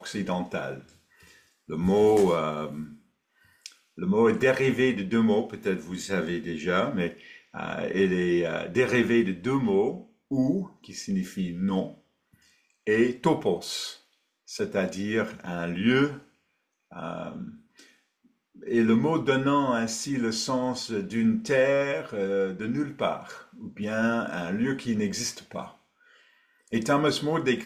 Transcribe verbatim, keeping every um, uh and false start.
occidentale. Le mot, euh, le mot est dérivé de deux mots, peut-être vous le savez déjà, mais euh, il est euh, dérivé de deux mots, ou, qui signifie non, et topos, c'est-à-dire un lieu. Euh, et le mot donnant ainsi le sens d'une terre euh, de nulle part, ou bien un lieu qui n'existe pas. Et Thomas More décrit